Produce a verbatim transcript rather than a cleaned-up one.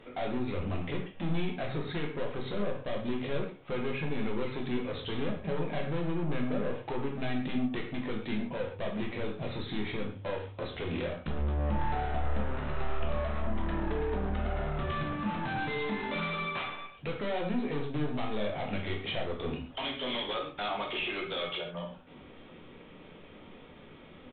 আজিজ রহমানকে। তিনি associate professor of public health, federation university Australia এবং advisory member of Covid nineteen technical team of public health association of Australia. Doctor Aziz, SBS বাংলায় আপনাকে স্বাগতম। অনেক ধন্যবাদ আমাকে সুযোগ দেওয়ার জন্য।